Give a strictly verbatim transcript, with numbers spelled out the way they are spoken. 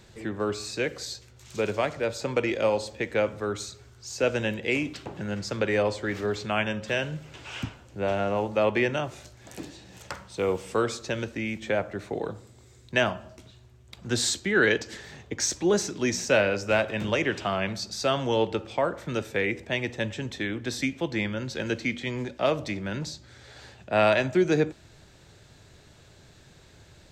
through verse six, but if I could have somebody else pick up verse seven and eight, and then somebody else read verse nine and ten, that'll that'll be enough. So First Timothy chapter four. Now, the Spirit explicitly says that in later times some will depart from the faith, paying attention to deceitful demons and the teaching of demons, uh, and through the